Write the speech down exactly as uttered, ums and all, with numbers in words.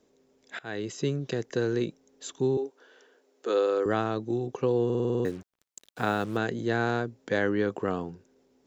Hai Sing Catholic School, Veeragoo Close and Ahmadiyya Burial Ground